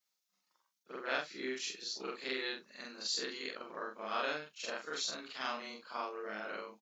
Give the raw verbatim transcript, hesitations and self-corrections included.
The refuge is located in the city of Arvada, Jefferson County, Colorado.